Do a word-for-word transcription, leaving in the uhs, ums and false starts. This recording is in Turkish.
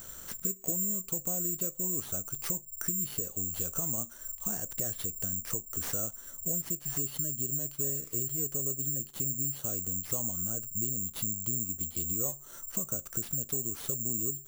Ve konuyu toparlayacak olursak çok klişe olacak ama hayat gerçekten çok kısa. on sekiz yaşına girmek ve ehliyet alabilmek için gün saydığım zamanlar benim için dün gibi geliyor. Fakat kısmet olursa bu yıl